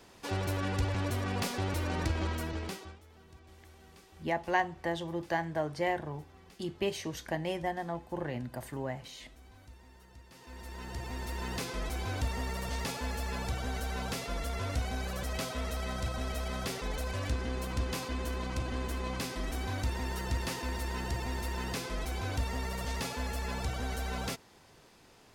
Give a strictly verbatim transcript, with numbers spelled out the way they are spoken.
Hi ha plantes brotant del gerro i peixos que neden en el corrent que flueix.